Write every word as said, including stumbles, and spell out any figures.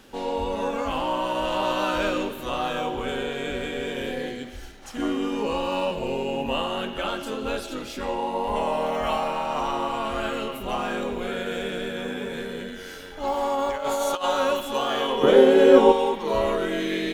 Or I'll fly away to a home on God's celestial shore. I'll fly away. I'll fly away.